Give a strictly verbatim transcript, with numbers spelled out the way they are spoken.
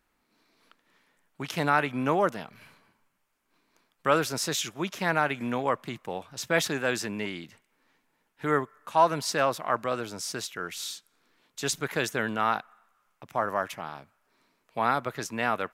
We cannot ignore them. Brothers and sisters, we cannot ignore people, especially those in need, who are, call themselves our brothers and sisters just because they're not a part of our tribe. Why? Because now they're